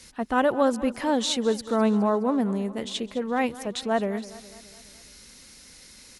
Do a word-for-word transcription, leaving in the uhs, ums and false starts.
I thought it was because she was growing more womanly that she could write such letters.